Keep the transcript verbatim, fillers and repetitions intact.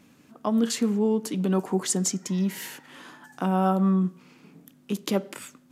anders gevoeld. Ik ben ook hoogsensitief. Um, ik heb